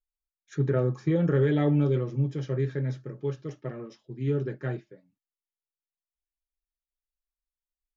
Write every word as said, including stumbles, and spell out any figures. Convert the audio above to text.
Su traducción revela uno de los muchos orígenes propuestos para los judíos de Kaifeng.